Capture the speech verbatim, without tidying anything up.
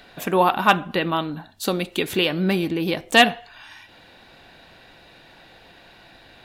För då hade man så mycket fler möjligheter.